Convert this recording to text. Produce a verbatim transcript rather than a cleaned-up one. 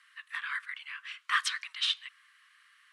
at Harvard, you know, that's her conditioning.